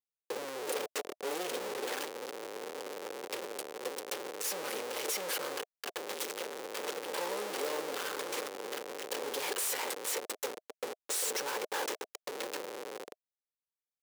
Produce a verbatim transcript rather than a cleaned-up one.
So I'm letting from on your mark, get set, strike.